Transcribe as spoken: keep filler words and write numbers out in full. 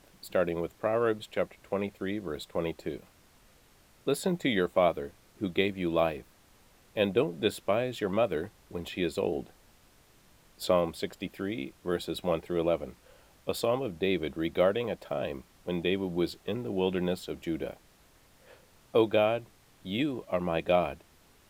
starting with Proverbs chapter twenty-three, verse twenty-two. Listen to your father, who gave you life, and don't despise your mother when she is old. Psalm sixty-three, verses one through eleven, a psalm of David regarding a time when David was in the wilderness of Judah. O God, you are my God.